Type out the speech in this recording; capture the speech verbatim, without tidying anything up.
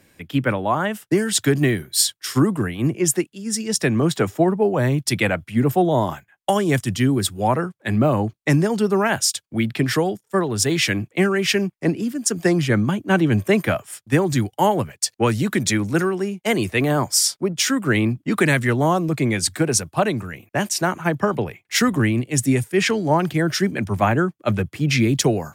To keep it alive, there's good news. TruGreen is the easiest and most affordable way to get a beautiful lawn. All you have to do is water and mow, and they'll do the rest. Weed control, fertilization, aeration, and even some things you might not even think of. They'll do all of it, while you can do literally anything else. With TruGreen, you can have your lawn looking as good as a putting green. That's not hyperbole. TruGreen is the official lawn care treatment provider of the P G A Tour.